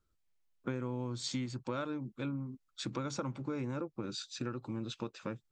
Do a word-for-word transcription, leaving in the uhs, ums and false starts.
pero si se puede dar el, el- si puede gastar un poco de dinero, pues sí le recomiendo Spotify.